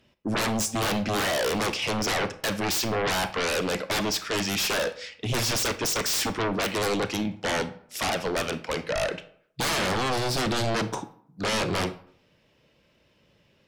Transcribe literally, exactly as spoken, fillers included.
runs the N B A and like hangs out with every single rapper and like all this crazy shit. And he's just like this like super regular looking bald five eleven point guard. Yeah, well, he also doesn't look that like